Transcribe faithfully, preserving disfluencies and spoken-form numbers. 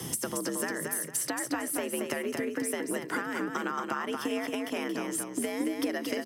Desserts. Start by saving thirty-three percent with Prime on all body care and candles. Then get a